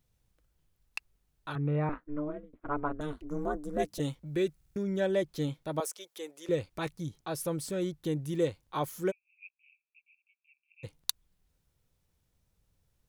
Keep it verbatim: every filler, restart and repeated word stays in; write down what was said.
Anea noel ramadan juma dilece be nunya lece tabaski kendile paki assumption yi kendile afule